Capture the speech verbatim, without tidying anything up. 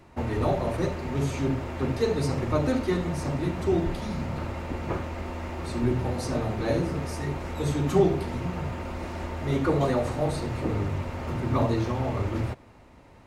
Et donc, en fait, Monsieur Tolkien ne s'appelait pas Tolkien, il s'appelait Tolkien. Si vous voulez prononcer à l'anglaise, c'est Monsieur Tolkien. Mais comme on est en France et que la plupart des gens... Euh,